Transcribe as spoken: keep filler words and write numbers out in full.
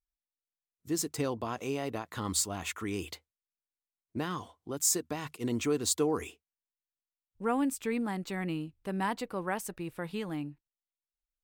Visit talebotai dot com slash create. Now, let's sit back and enjoy the story. Rowan's Dreamland Journey, the magical recipe for healing.